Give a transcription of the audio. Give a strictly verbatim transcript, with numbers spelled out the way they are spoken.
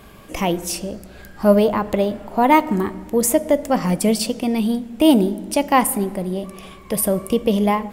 થાય છે. હવે આપણે ખોરાકમાં પોષક તત્વ હાજર છે કે નહીં તેની ચકાસણી કરીએ. તો સૌથી પહેલાં